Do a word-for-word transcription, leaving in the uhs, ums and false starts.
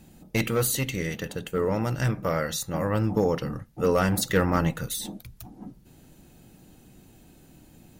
It was situated at the Roman Empire's northern border, the Limes Germanicus.